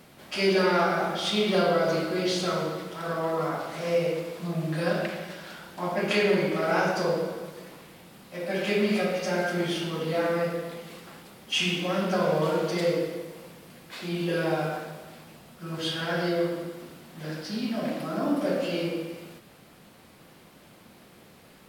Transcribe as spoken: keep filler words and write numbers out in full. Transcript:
che la sillaba di questa parola è lunga, ma perché l'ho imparato e perché mi è capitato di studiare cinquanta volte il glossario latino, ma non perché